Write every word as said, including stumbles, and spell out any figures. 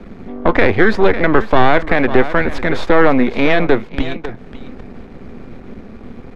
Okay, here's lick number five, kind of different. It's going to start on the and of beat.